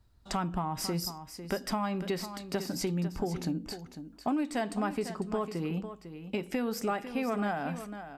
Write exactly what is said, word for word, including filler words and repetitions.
Time passes, time passes but time but just time doesn't seem doesn't important. Seem important. On return to on my physical, to my body, physical body, it feels like it feels here, like on, Earth, here on Earth,